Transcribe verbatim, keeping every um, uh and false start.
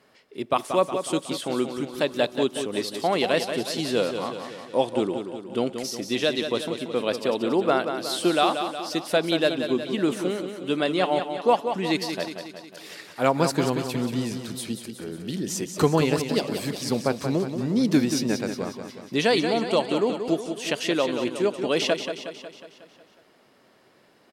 Et parfois, pour ceux qui sont le plus près de la côte sur l'estran, il reste six heures hein, hors de l'eau. Donc, c'est déjà des poissons qui peuvent rester hors de l'eau. Ben, ceux-là, cette famille-là de gobies, le font de manière encore plus extrême. Alors moi, ce que j'ai envie que tu nous dises tout de suite, euh, Bill, c'est comment ils respirent, vu qu'ils n'ont pas de poumons ni de vessie natatoire. Déjà, ils montent hors de l'eau pour chercher leur nourriture, pour échapper.